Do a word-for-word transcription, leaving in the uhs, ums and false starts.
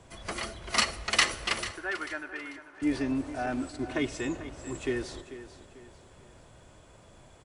Today we're going to be using um, some casing, which is